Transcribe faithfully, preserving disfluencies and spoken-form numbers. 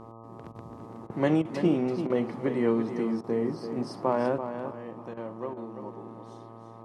Many teens make videos these days inspired by their role models.